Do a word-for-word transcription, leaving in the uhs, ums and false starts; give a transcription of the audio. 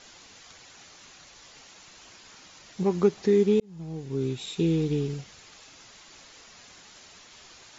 богатыри новые серии